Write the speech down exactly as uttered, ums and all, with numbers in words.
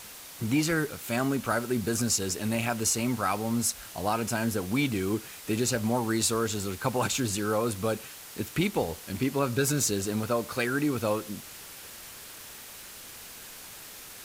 These are family, privately businesses, and they have the same problems a lot of times that we do. They just have more resources, there's a couple extra zeros, but it's people, and people have businesses, and without clarity, without